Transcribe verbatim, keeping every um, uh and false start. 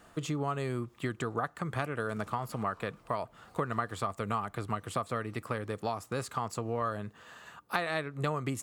would you want to, your direct competitor in the console market, well, according to Microsoft, they're not, because Microsoft's already declared they've lost this console war, and I, I no one beats